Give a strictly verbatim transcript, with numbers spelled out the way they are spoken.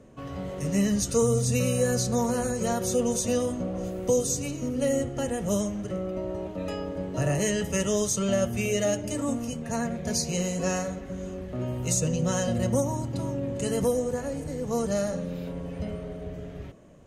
En estos días no hay absolución posible para el hombre. Para el feroz la fiera que ruge y canta ciega, ese animal remoto que devora y devora.